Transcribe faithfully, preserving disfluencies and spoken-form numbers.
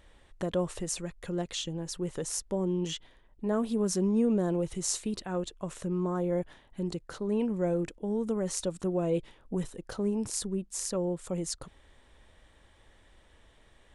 that off his recollection as with a sponge. Now he was a new man with his feet out of the mire and a clean road all the rest of the way, with a clean sweet soul for his